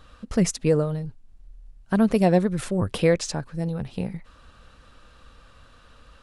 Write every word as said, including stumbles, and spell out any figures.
A place to be alone in. I don't think I've ever before cared to talk with anyone here.